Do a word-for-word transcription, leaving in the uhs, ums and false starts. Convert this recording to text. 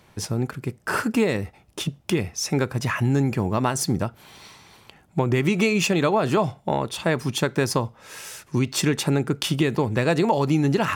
에서는 그렇게 크게 깊게 생각하지 않는 경우가 많습니다. 뭐 내비게이션이라고 하죠. 어, 차에 부착돼서 위치를 찾는 그 기계도 내가 지금 어디 있는지를